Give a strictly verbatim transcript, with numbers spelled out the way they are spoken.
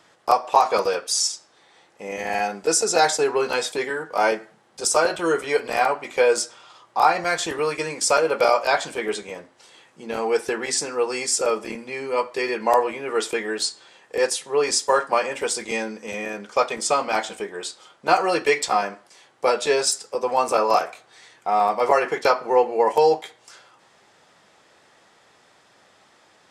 Apocalypse. And this is actually a really nice figure. I decided to review it now because I'm actually really getting excited about action figures again. You know, with the recent release of the new updated Marvel Universe figures, it's really sparked my interest again in collecting some action figures. Not really big time, but just the ones I like. Um, I've already picked up World War Hulk.